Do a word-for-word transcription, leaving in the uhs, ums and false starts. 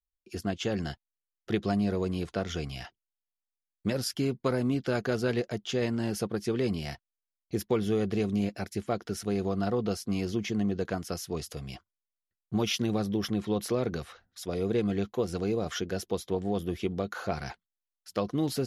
изначально, при планировании вторжения. Мерзкие парамиты оказали отчаянное сопротивление, используя древние артефакты своего народа с неизученными до конца свойствами. Мощный воздушный флот сларгов, в свое время легко завоевавший господство в воздухе Бакхара, столкнулся